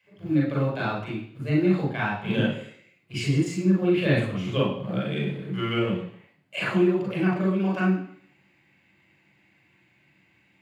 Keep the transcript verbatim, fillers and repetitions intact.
που με πρώτα ότι δεν έχω κάτι, ναι. Η συζήτηση είναι πολύ πιο εύκολη. Σωστό, βεβαίω. Έχω λίγο ένα πρόβλημα όταν